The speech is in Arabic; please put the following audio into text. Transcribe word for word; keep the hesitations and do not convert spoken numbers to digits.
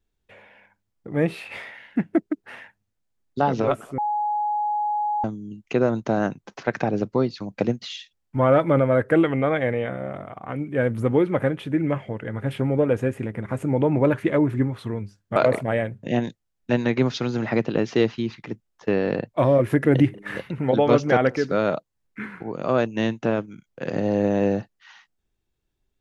ماشي. لحظة بقى. بس من كده انت انت اتفرجت على ذا بويز وما اتكلمتش. ما لا ما انا ما بتكلم ان انا يعني آه، عن يعني في ذا بويز ما كانتش دي المحور، يعني ما كانش ده الموضوع الاساسي، لكن حاسس الموضوع مبالغ فيه قوي في جيم اوف ثرونز ما آه، بسمع يعني. يعني لان جيم اوف ثرونز من الحاجات الاساسيه فيه فكره آه، اه الفكره دي ال- الموضوع مبني على الباسترد. كده. اه و- آه، ان انت آه،